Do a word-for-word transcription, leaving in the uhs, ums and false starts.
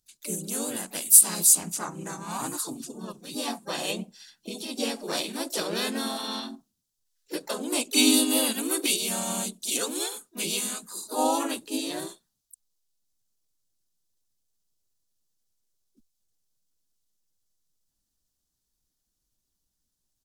Kiểu như là bạn xài sản phẩm đó nó không phù hợp với da của bạn, khiến cho da của bạn nó trở lên, ơ, kích ứng này kia nên là nó mới bị, ờ, dị ứng á, bị, ờ, khô này kia á.